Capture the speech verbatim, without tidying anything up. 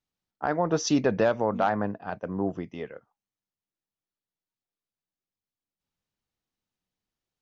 I want to see The Devil Diamond at the movie theatre.